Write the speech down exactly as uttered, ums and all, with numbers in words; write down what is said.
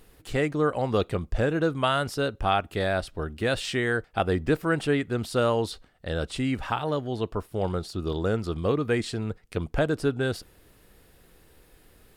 Kegler on the Competitive Mindset Podcast, where guests share how they differentiate themselves and achieve high levels of performance through the lens of motivation, competitiveness,